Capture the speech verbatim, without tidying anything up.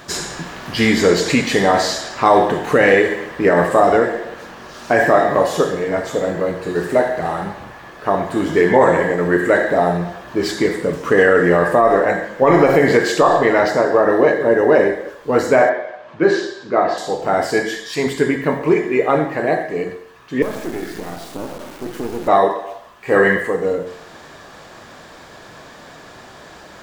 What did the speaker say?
Jesus teaching us how to pray the Our Father, I thought, well, certainly that's what I'm going to reflect on come Tuesday morning, and reflect on this gift of prayer, the Our Father. And one of the things that struck me last night right away, right away was that this gospel passage seems to be completely unconnected to yesterday's gospel, which was about caring for the